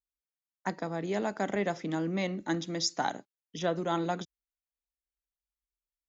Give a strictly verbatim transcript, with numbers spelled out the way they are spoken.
Acabaria la carrera finalment anys més tard, ja durant l'exili.